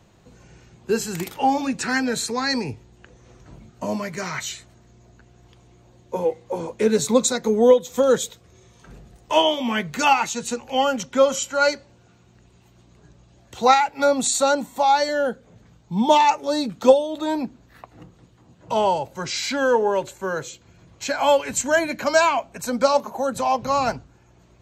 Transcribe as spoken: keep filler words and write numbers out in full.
This is the only time they're slimy. Oh my gosh. Oh, oh, it is, looks like a world's first. Oh my gosh, it's an orange ghost stripe. Platinum, Sunfire, Motley, Golden. Oh, for sure world's first. Oh, it's ready to come out. Its umbilical cord's all gone.